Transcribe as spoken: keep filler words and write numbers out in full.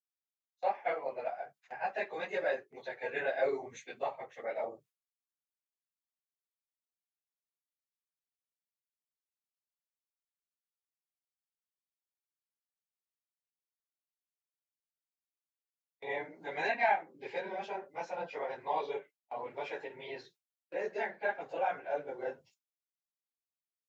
صح والّا لأ؟ فحتى الكوميديا بقت متكررة أوي ومش بتضحّك شبه الأول. آمم، لمّا نرجع لفيلم مثلًا مثلًا شبه الناظر أو الباشا تلميذ، تلاقي الضحك كده كان طالع من القلب بجد.